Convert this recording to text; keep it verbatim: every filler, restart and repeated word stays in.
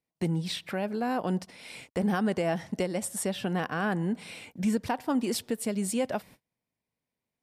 The Niche Traveler. Und der Name, der, der lässt es ja schon erahnen. Diese Plattform, die ist spezialisiert auf